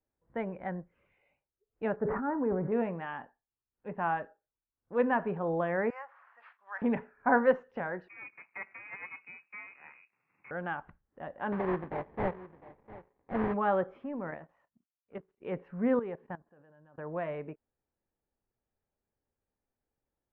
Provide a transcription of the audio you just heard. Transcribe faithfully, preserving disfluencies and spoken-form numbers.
thing. And, you know, at the time we were doing that, we thought, wouldn't that be hilarious if Rainharvest charged? Enough. Unbelievable. And while it's humorous, it's, it's really offensive in another way. Because